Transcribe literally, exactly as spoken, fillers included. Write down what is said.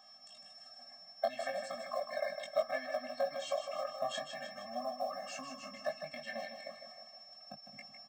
A differenza del copyright, la brevettabilità del software consente un monopolio sull'uso di tecniche generiche.